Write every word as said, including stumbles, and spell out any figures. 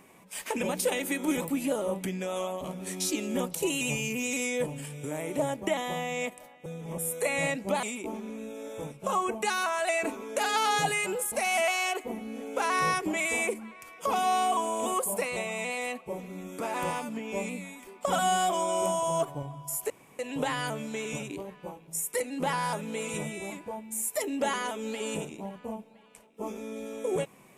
And I'm trying to break we up, you know. She no care, ride or die, stand by. Oh darling, darling, stand by me. Oh, stand by me. Oh, stand by me. Stand by me. Stand by me.